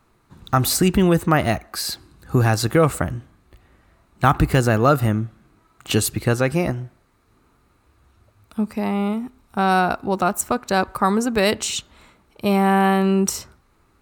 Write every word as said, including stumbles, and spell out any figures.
I'm sleeping with my ex, who has a girlfriend. Not because I love him, just because I can. Okay. Uh, well, that's fucked up. Karma's a bitch. And